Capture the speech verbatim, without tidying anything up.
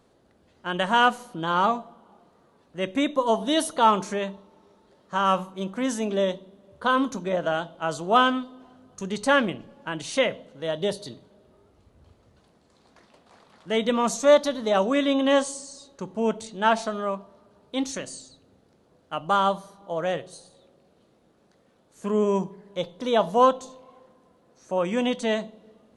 and a half now, the people of this country have increasingly come together as one to determine and shape their destiny. They demonstrated their willingness to put national interests above all else through a clear vote for unity